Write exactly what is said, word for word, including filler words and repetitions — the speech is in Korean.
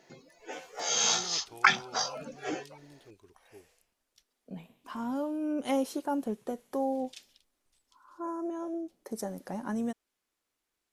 하나 더 하면 좀 그렇고. 네, 다음에 시간 될 때 또 하면 되지 않을까요? 아니면